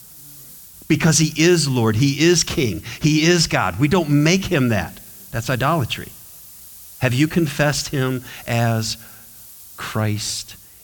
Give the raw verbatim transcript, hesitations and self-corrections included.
Because he is Lord, he is King, he is God. We don't make him that. That's idolatry. Have you confessed him as Christ